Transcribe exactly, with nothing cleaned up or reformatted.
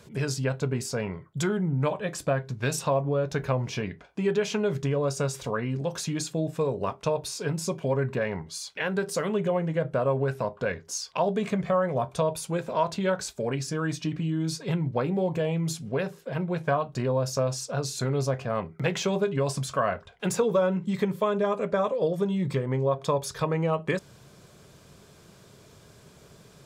is yet to be seen. Do not expect this hardware to come cheap. The addition of D L S S three looks useful for laptops in supported games, and it's only going to get better with updates. I'll be comparing laptops with R T X forty series G P Us in way more games with and without D L S S as soon as I can. Make sure that you're subscribed. Until then, you can find out about all the new gaming laptops coming out this